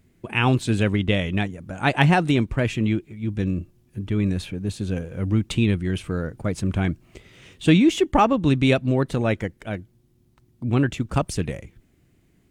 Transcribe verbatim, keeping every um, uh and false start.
ounces every day. Not yet, but I, I have the impression you, you've been doing this for, this is a, a routine of yours for quite some time. So you should probably be up more to like a, a one or two cups a day.